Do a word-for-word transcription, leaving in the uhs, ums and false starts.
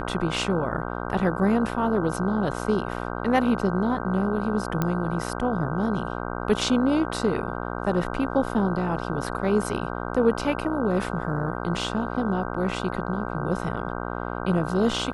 to be sure, that her grandfather was not a thief, and that he did not know what he was doing when he stole her money. But she knew, too, that if people found out he was crazy, they would take him away from her and shut him up where she could not be with him. And of this she